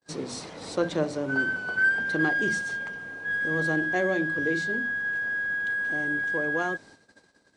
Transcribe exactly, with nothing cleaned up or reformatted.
Such as um, Tema East, there was an error in collation, and for a while